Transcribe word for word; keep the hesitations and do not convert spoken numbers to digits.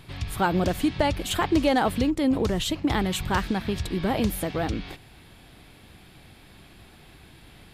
Fragen oder Feedback? Schreib mir gerne auf LinkedIn oder schick mir eine Sprachnachricht über Instagram.